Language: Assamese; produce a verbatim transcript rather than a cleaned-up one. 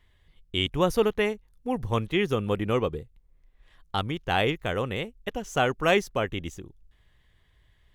এইটো আচলতে মোৰ ভণ্টিৰ জন্মদিনৰ বাবে। আমি তাইৰ কাৰণে এটা ছাৰপ্ৰাইজ পাৰ্টি দিছোঁ।